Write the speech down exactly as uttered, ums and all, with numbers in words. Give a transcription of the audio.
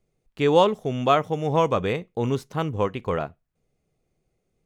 কেৱল সোমবাৰসমূহৰ বাবে অনুষ্ঠান ভৰ্তি কৰা